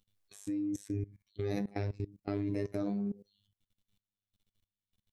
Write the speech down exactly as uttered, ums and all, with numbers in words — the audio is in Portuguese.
Sim, sim, de verdade, a vida é tão